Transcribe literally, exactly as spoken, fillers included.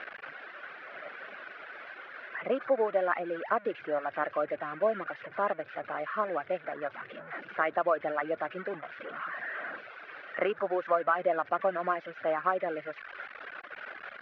Riippuvuudella eli addiktiolla tarkoitetaan voimakasta tarvetta tai halua tehdä jotakin tai tavoitella jotakin tunnetilaa. Riippuvuus voi vaihdella pakonomaisesta ja haitallisesta